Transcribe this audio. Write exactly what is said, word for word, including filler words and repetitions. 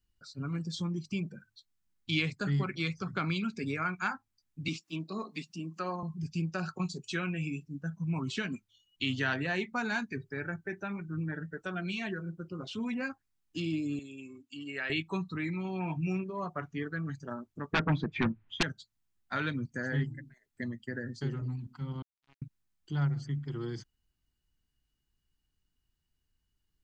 solamente son distintas. Y, estas, Sí, por, y estos caminos te llevan a distintos, distintos, distintas concepciones y distintas cosmovisiones. Y ya de ahí para adelante, usted respeta, me, me respeta la mía, yo respeto la suya, y, y ahí construimos mundo a partir de nuestra propia concepción, ¿cierto? Hábleme usted ahí que sí, me, que me quiere decir. pero nunca, claro, sí, pero es